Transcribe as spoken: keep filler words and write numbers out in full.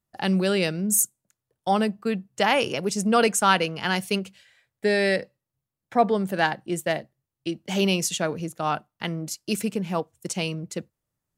and Williams on a good day, which is not exciting. And I think the problem for that is that it, he needs to show what he's got. And if he can help the team to